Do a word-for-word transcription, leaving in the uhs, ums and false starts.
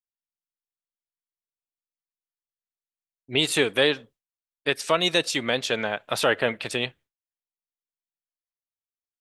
Me too. They, it's funny that you mentioned that. Oh, sorry, can continue.